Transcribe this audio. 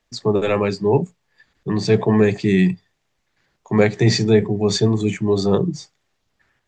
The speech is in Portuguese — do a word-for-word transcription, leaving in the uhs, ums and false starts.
quando eu era mais novo. Eu não sei como é que, como é que tem sido aí com você nos últimos anos.